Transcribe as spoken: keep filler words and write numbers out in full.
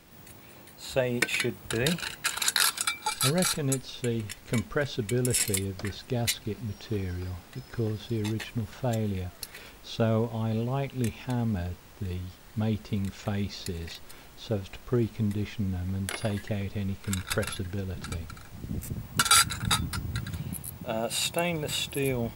say it should be. I reckon it's the compressibility of this gasket material that caused the original failure. So I lightly hammered the mating faces so as to precondition them and take out any compressibility. Uh, stainless steel